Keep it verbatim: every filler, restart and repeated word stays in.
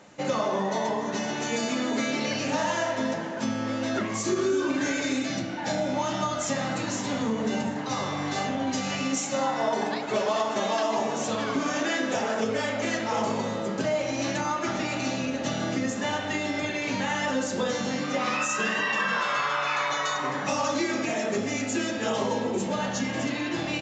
Go, if you really have to me, one more time just do it. Uh, please slow. Come on, come on. So put it down, the record on, play it on repeat, 'cause nothing really matters when we're dancing. All you ever need to know is what you do to me.